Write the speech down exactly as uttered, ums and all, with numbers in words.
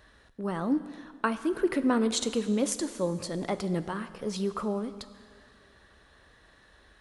Well, I think we could manage to give Mister Thornton a dinner back, as you call it.